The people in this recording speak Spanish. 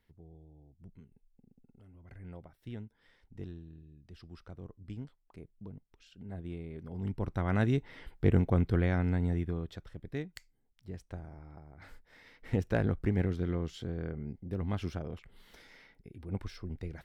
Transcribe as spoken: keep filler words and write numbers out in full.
una nueva renovación del, de su buscador Bing, que bueno, pues nadie, no, no importaba a nadie, pero en cuanto le han añadido ChatGPT, ya está, está en los primeros de los, eh, de los más usados. Y bueno, pues su integración